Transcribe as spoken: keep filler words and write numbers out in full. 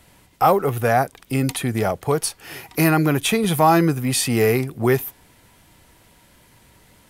out of that into the outputs, and I'm going to change the volume of the V C A with